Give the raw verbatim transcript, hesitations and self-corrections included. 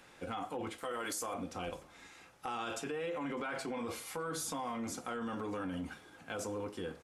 Huh? Oh, which you probably already saw it in the title. Uh, today, I want to go back to one of the first songs I remember learning as a little kid.